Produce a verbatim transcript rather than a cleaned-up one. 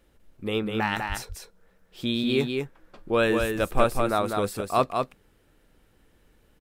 named, named Matt. Matt. He, he was, was the person, the person that was supposed to up, up